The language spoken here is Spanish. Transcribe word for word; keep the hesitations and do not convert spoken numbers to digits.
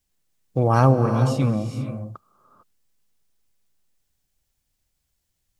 Wow, buenísimo.